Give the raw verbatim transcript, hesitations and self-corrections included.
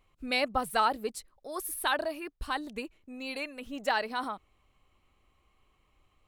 ਮੈਂ ਬਾਜ਼ਾਰ ਵਿੱਚ ਉਸ ਸੜ ਰਹੇ ਫ਼ਲ ਦੇ ਨੇੜੇ ਨਹੀਂ ਜਾ ਰਿਹਾ ਹਾਂ।